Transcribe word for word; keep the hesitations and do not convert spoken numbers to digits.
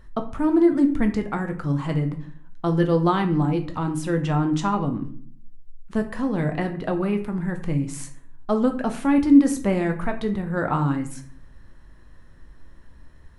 A prominently printed article headed, "A Little Limelight on Sir John Chobham." The color ebbed away from her face. A look of frightened despair crept into her eyes.